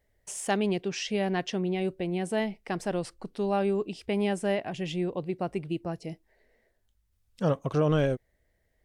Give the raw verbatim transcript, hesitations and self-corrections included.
Sami netušia, na čo míňajú peniaze, kam sa rozkutúľajú ich peniaze a že žijú od výplaty k výplate. Áno, akože ono je